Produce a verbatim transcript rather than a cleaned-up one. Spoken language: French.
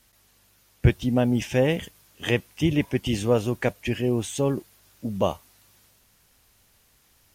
Petits mammifères, reptiles et petits oiseaux capturés au sol ou bas.